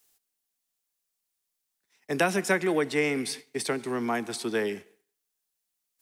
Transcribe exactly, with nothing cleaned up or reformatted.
And that's exactly what James is trying to remind us today.